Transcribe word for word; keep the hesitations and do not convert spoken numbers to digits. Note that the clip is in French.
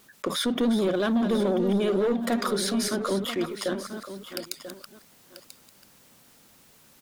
pour soutenir l'amendement numéro quatre cent cinquante-huit.